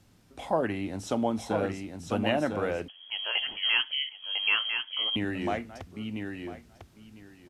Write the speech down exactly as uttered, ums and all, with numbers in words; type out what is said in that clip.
party and someone party says and someone banana says, bread near you might be near you.